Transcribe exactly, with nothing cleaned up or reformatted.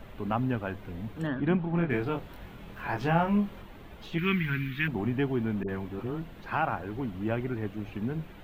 또 남녀 갈등 네. 이런 부분에 대해서 가장 지금 현재 논의되고 있는 내용들을 잘 알고 이야기를 해줄 수 있는